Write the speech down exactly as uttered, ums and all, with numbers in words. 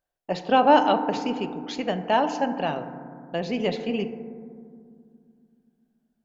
Es troba al Pacífic occidental central: les illes Filipines.